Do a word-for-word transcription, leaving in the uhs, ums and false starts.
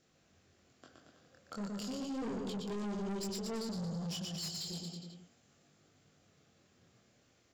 Какие у тебя есть возможности?